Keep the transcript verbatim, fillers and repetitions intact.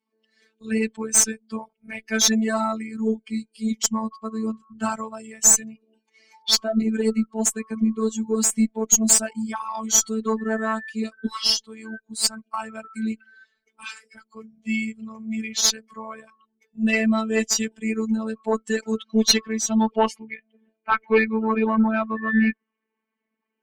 Lijepo je sve to, ne kažem ja, ali ruke i kičma otpadaju od darova jeseni. Šta mi vredi posle kad mi dođu gosti i počnu sa jao i što je dobra rakija, uh što je ukusan ajvar ili ah kako divno miriše proja. Nema veće prirodne lepote od kuće kraj samoposluge. Tako je govorila moja baba mi.